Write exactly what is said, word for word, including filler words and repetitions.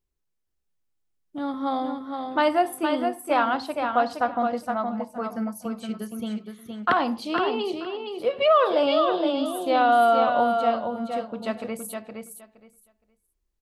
Aham. Aham. Mas Mas assim, você assim, acha você que pode acha estar que pode estar acontecendo alguma acontecendo coisa no alguma coisa no sentido assim, sentido assim, ah, de, ah, de, de de violência violência ou de ou algum de tipo algum de tipo de agressão? agressão?